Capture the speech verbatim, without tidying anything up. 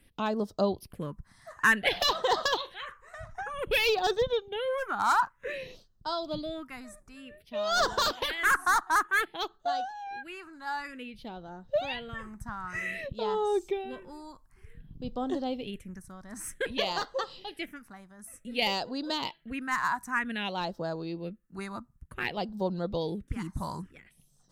I Love Oats Club. And wait, I didn't know that. Oh, the lore goes deep, Charlie. Like, we've known each other for a long time. Yes. Oh, God. We're all... We bonded over eating disorders. Yeah. Of different flavours. Yeah, we met we met at a time in our life where we were we were quite like vulnerable people. Yes. yes.